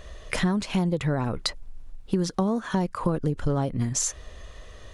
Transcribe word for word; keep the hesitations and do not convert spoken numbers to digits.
Count handed her out. He was all high courtly politeness.